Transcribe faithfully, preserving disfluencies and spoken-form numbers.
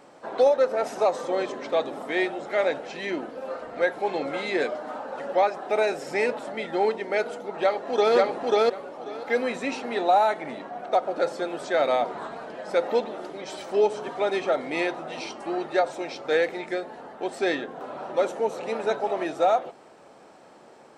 Todas essas ações que o Estado fez nos garantiu uma economia de quase trezentos milhões de metros cúbicos de água por ano, de água por ano. Porque não existe milagre que está acontecendo no Ceará. Isso é todo um esforço de planejamento, de estudo, de ações técnicas. Ou seja, nós conseguimos economizar